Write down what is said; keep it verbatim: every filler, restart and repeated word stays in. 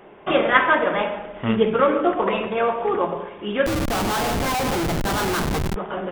Piedrazo llover y de pronto comenzó oscuro y yo estaba en el estaban más